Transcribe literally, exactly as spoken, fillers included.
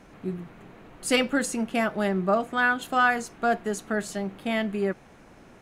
You, same person can't win both Loungeflies, but this person can be a